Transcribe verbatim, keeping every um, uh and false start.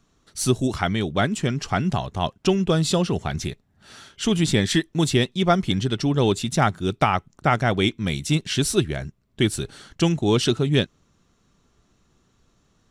似乎还没有完全传导到终端销售环节。数据显示，目前一般品质的猪肉其价格大大概为每斤十四元。对此，中国社科院